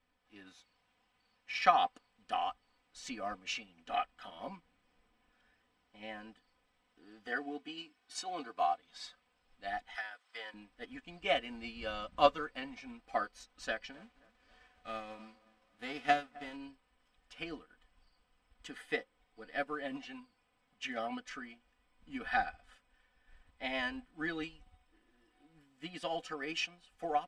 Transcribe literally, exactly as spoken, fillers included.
is shop dot c r machine dot com, and there will be cylinder bodies that have been, that you can get in the uh, other engine parts section. Um, they have been tailored to fit whatever engine geometry you have. And really, these alterations for